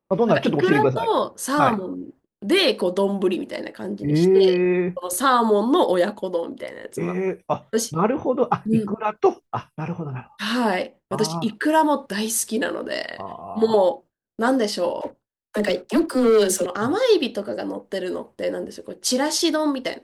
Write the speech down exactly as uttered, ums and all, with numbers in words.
あ、どんな、ちょっとなんかイクラ教えてください。とサはい。ーモンで、こう、丼みたいな感じにして、ええこのサーモンの親子丼みたいなやつえもある。えあ、私、なるほど。あ、イクうん。ラと、あ、なるほど、なるほど。はい。私、イあクラも大好きなのあ、で、ああ、もう、なんでしょう。なんか、よく、その甘エビとかが乗ってるのって、なんですよ。これ、ちらし丼みたいな。